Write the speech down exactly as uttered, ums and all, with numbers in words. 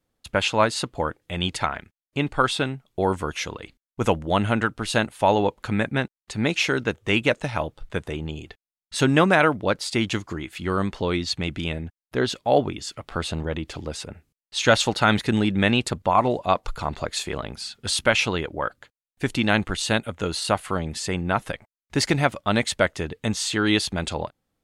Specialized support anytime, in person or virtually, with a one hundred percent follow-up commitment to make sure that they get the help that they need. So no matter what stage of grief your employees may be in, there's always a person ready to listen. Stressful times can lead many to bottle up complex feelings, especially at work. fifty-nine percent of those suffering say nothing. This can have unexpected and serious mental